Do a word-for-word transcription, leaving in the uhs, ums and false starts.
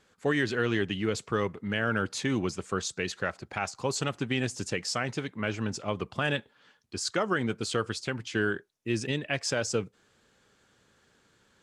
Four years earlier, the U S probe Mariner two was the first spacecraft to pass close enough to Venus to take scientific measurements of the planet, discovering that the surface temperature is in excess of